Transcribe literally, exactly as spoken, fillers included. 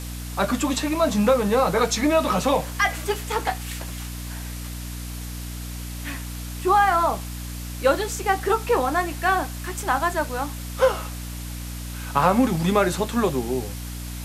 아 그쪽이 책임만 진다면야 내가 지금이라도 가서. 아 저, 잠깐. 좋아요. 여준 씨가 그렇게 원하니까 같이 나가자고요. 아무리 우리 말이 서툴러도